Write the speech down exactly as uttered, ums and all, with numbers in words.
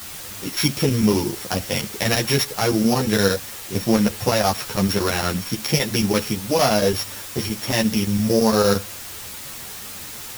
he can move, I think. And I just, I wonder if when the playoff comes around, he can't be what he was, but he can be more